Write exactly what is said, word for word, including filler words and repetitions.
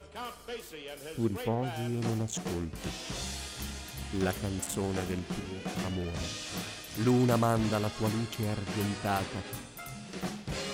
Tu riposi e non ascolti la canzone del tuo amore. Luna manda la tua luce argentata